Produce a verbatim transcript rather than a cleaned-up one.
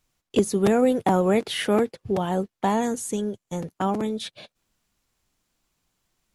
is wearing a red shirt while balancing an orange